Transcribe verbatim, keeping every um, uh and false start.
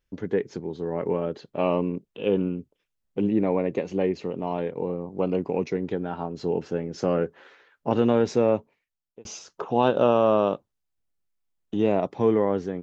Predictable is the right word. Um, in you know when it gets later at night or when they've got a drink in their hand, sort of thing. So I don't know. It's a it's quite a yeah a polarizing